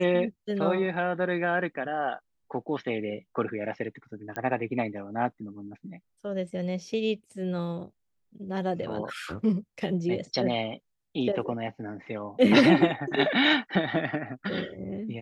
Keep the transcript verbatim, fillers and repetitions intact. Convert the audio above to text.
で、そういうハードルがあるから、高校生でゴルフやらせるってことでなかなかできないんだろうなって思いますね。そうですよね。私立のならではの感じがめっちゃね、いいとこのやつなんですよ。いや